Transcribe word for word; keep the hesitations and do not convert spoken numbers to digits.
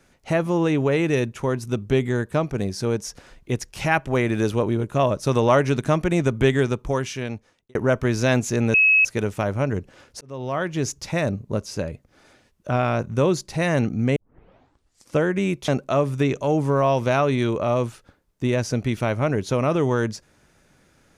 heavily weighted towards the bigger companies. So it's it's cap weighted is what we would call it. So the larger the company, the bigger the portion it represents in the basket of five hundred. So the largest ten, let's say, uh, those ten make thirty percent of the overall value of the S and P five hundred. So in other words,